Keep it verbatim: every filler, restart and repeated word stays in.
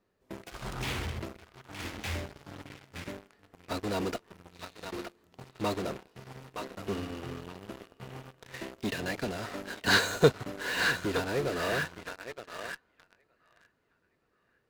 マグナムだ。マグナムだ。マグナム。マグナム。うーん。いらないかな。いらないかな。いらないかな。